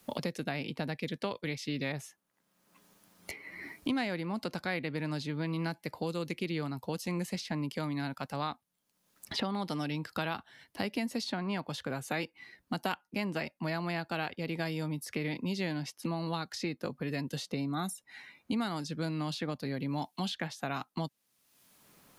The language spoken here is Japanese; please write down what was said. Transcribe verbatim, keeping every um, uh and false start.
お手伝いいただけると嬉しいです。今よりもっと高いレベルの自分になって行動できるようなコーチングセッションに興味のある方は、ショーノートのリンクから体験セッションにお越しください。また、現在、もやもやからやりがいを見つけるにじゅうの質問ワークシートをプレゼントしています。今の自分のお仕事よりも、もしかしたらもっと